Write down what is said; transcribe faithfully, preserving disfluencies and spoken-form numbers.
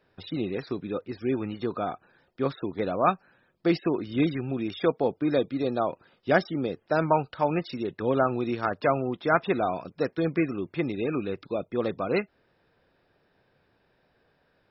ရှိနေတယ်ဆိုပြီးတော့အစ္စရေးဝန်ကြီးချုပ်ကပြောဆိုခဲ့တာပါပိတ်ဆို့အရေးယူမှုတွေလျှော့ပေါ့ပေးလိုက်ပြီးတဲ့နောက်ရရှိမဲ့တန်ပေါင်းထောင်နဲ့ချီတဲ့ဒေါ်လာငွေတွေဟာကြောင်ကိုကြားဖြစ်လာအောင်အသက်သွင်းပေးသလိုဖြစ်နေတယ်လို့လည်းသူကပြောလိုက်ပါတယ်